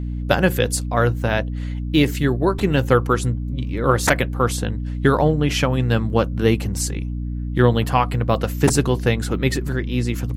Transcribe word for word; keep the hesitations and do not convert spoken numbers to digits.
benefits are that if you're working in a third person or a second person, you're only showing them what they can see. You're only talking about the physical thing, so it makes it very easy for the